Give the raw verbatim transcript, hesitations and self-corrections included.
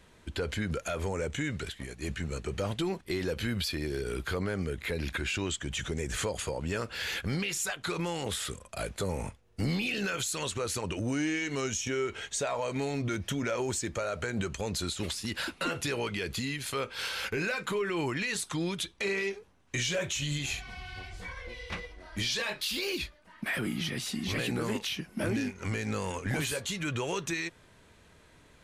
ta pub avant la pub, parce qu'il y a des pubs un peu partout, et la pub c'est quand même quelque chose que tu connais fort fort bien, mais ça commence, attends, mille neuf cent soixante, oui monsieur, ça remonte de tout là-haut, c'est pas la peine de prendre ce sourcil interrogatif, la colo, les scouts et Jackie. Jackie ? Bah oui, Jackie, Jackie Novitch. Bah oui. Mais, mais non, le Jackie de Dorothée.